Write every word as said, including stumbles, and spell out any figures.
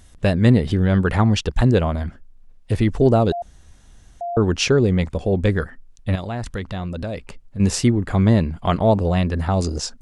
That minute he remembered how much depended on him. If he pulled out, it would surely make the hole bigger, and at last break down the dike, and the sea would come in on all the land and houses.